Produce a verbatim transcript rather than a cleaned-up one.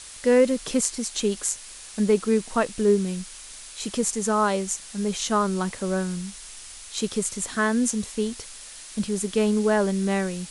Gerda kissed his cheeks, and they grew quite blooming. She kissed his eyes, and they shone like her own. She kissed his hands and feet, and he was again well and merry,